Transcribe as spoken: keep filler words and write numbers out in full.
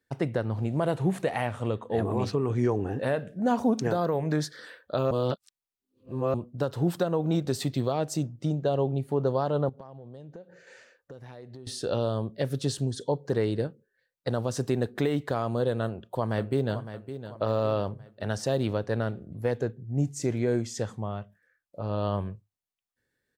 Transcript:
had ik dat nog niet. Maar dat hoefde eigenlijk ook ja, maar was niet. Was nog jong, hè? Uh, nou goed, ja. daarom. Dus uh, maar dat hoeft dan ook niet. De situatie dient daar ook niet voor. Er waren een paar momenten dat hij dus um, eventjes moest optreden. En dan was het in de kleedkamer en dan kwam hij binnen. Kwam hij binnen. Uh, en dan zei hij wat. En dan werd het niet serieus, zeg maar. Um,